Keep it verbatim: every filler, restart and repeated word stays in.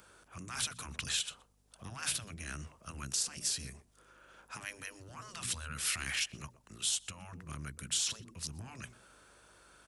And that accomplished, I left him again and went sightseeing, having been wonderfully refreshed and restored by my good sleep of the morning.